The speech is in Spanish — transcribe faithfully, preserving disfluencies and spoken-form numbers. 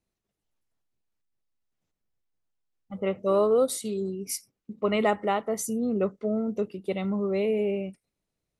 Entre todos y s- poner la plata así, los puntos que queremos ver,